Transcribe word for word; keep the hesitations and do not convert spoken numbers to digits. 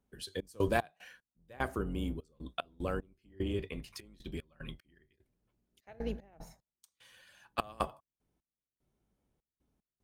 And so that that for me was a, a learning period and continues to be a learning period. How did he pass? Uh,